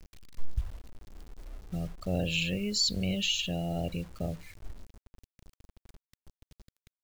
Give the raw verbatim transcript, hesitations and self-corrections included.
Покажи смешариков.